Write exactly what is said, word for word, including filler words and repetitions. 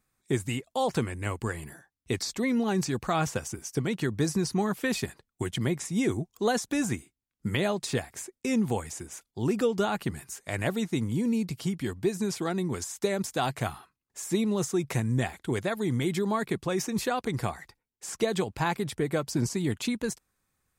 is the ultimate no-brainer. It streamlines your processes to make your business more efficient, which makes you less busy. Mail checks, invoices, legal documents, and everything you need to keep your business running with Stamps dot com. Seamlessly connect with every major marketplace and shopping cart. Schedule package pickups and see your cheapest